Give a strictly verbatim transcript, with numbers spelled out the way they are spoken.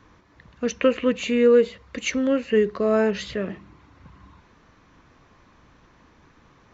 а что случилось почему заикаешься